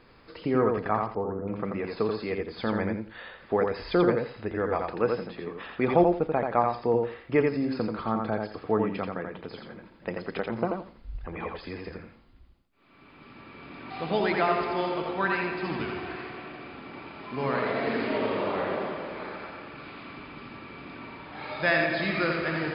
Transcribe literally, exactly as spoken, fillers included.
hear with the Gospel reading from the associated sermon for the service that you're about to listen to. We hope that that Gospel gives you some context before you jump right into the sermon. Thanks for checking us out, and we hope to see you soon. The Holy Gospel according to Luke. Glory to you, Lord. Then Jesus and his